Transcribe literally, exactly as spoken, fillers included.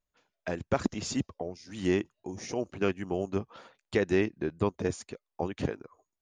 Elle participe en juillet aux championnats du monde cadet de Donetsk en Ukraine.